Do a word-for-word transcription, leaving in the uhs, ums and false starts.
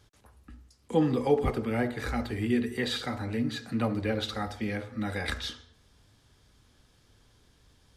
Om de opera te bereiken gaat u hier de eerste straat naar links en dan de derde straat weer naar rechts.